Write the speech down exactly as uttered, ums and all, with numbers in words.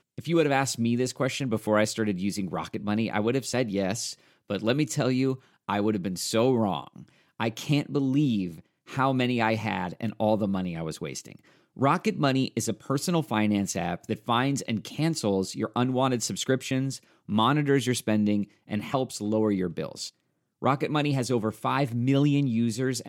If you would have asked me this question before I started using Rocket Money, I would have said yes, but let me tell you, I would have been so wrong. I can't believe how many I had and all the money I was wasting. Rocket Money is a personal finance app that finds and cancels your unwanted subscriptions, monitors your spending, and helps lower your bills. Rocket Money has over five million users